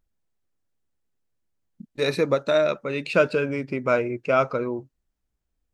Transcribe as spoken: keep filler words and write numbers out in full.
जैसे बताया, परीक्षा चल रही थी भाई, क्या करूँ।